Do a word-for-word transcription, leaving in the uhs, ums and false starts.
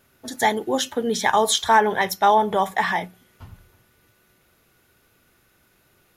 Seine ursprüngliche Ausstrahlung als Bauerndorf erhalten.